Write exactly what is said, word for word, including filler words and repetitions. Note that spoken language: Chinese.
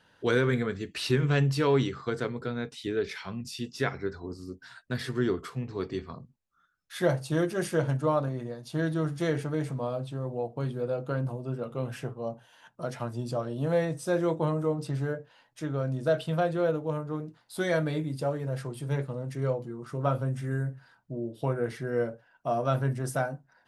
我再问一个问题：频繁交易和咱们刚才提的长期价值投资，那是不是有冲突的地方呢？是，其实这是很重要的一点，其实就是这也是为什么就是我会觉得个人投资者更适合呃长期交易，因为在这个过程中，其实这个你在频繁交易的过程中，虽然每一笔交易的手续费可能只有比如说万分之五或者是呃万分之三，